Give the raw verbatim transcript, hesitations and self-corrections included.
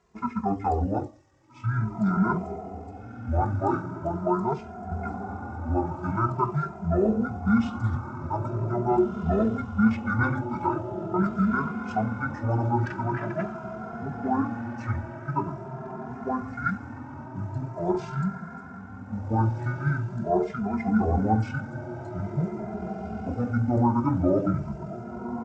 sekitar jaruan si ilem one by one minus এবং এলএনটাকে log with base টি এখান থেকে যদি আমরা লগ উইথ বেস টেনে লিখতে চাই তাহলে এলের সামথিং সমান আমরা লিখতে পারি কত টু পয়েন্ট থ্রি ঠিক আছে টু পয়েন্ট থ্রি ইন্টু আর C two point three into আর সি নয় সরি আর ওয়ান সি ইন্টু তখন কিন্তু আমরা এটাকে লগ লিখতে পারি